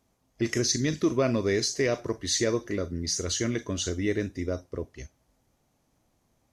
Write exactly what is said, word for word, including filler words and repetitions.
El crecimiento urbano de este ha propiciado que la administración le concediera entidad propia.